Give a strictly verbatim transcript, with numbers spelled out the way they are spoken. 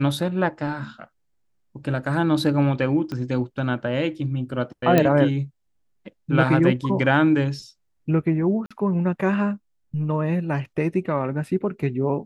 no sé la caja, porque la caja no sé cómo te gusta, si te gustan A T X, micro A ver, a ver, A T X, lo las que yo A T X busco, grandes. lo que yo busco en una caja no es la estética o algo así, porque yo